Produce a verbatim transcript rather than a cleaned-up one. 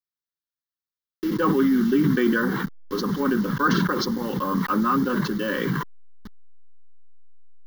C W Leadbeater was appointed the first principal of Ananda today.